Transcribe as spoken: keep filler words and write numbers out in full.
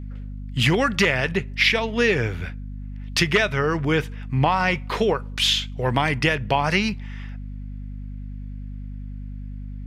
Your dead shall live, together with my corpse, or my dead body,